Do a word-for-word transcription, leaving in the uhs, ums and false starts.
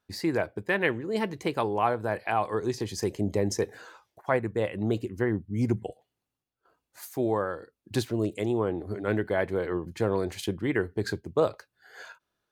You see that. But then I really had to take a lot of that out, or at least I should say condense it quite a bit and make it very readable for just really anyone, an undergraduate or general interested reader who picks up the book.